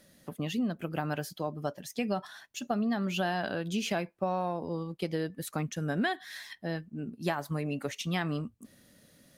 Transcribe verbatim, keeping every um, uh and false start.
również inne programy Resetu Obywatelskiego. Przypominam, że dzisiaj, po kiedy skończymy my, ja z moimi gościniami,